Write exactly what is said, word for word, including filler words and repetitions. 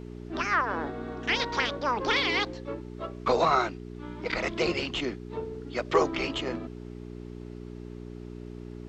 No, I can't do that. Go on. You got a date, ain't you? You're broke, ain't you?